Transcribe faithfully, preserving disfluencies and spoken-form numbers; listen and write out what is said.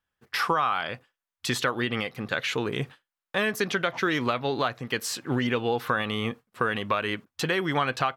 try to start reading it contextually. And it's introductory level. I think it's readable for any for anybody. Today we want to talk